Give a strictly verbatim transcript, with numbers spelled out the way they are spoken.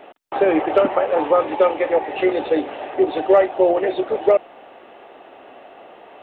too. If you don't make those runs, you don't get the opportunity. It was a great ball and it was a good run.